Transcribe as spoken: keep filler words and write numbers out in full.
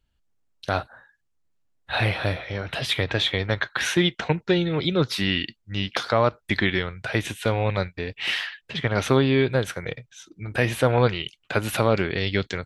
あ、はいはいはい。確かに確かになんか薬って本当にもう命に関わってくるような大切なものなんで、確かになんかそういう、なんですかね、そ大切なものに携わる営業っていうのは